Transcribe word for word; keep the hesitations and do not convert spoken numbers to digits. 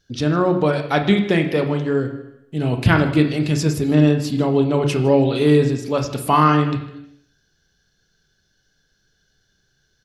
in general. But I do think that when you're, you know, kind of getting inconsistent minutes, you don't really know what your role is, it's less defined.